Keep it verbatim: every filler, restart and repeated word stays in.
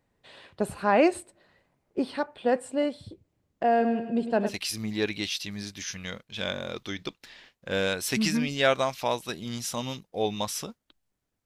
Das heißt, ich habe plötzlich ähm, mich damit sekiz milyarı geçtiğimizi düşünüyor, eee, duydum. Eee, Hı sekiz hı. milyardan fazla insanın olması